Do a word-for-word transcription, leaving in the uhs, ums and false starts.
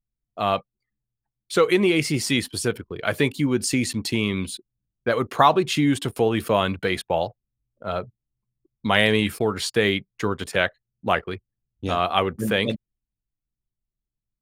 Uh, so in the A C C specifically, I think you would see some teams that would probably choose to fully fund baseball. Uh, Miami, Florida State, Georgia Tech, likely. Yeah. Uh, I would think.